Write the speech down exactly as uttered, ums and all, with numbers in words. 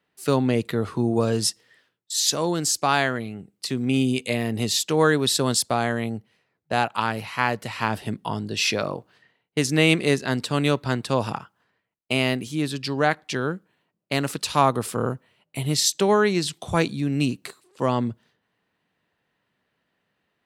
filmmaker who was so inspiring to me, and his story was so inspiring that I had to have him on the show. His name is Antonio Pantoja, and he is a director and a photographer, and his story is quite unique from